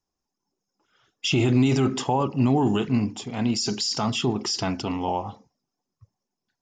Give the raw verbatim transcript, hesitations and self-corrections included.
She had neither taught nor written to any substantial extent on law.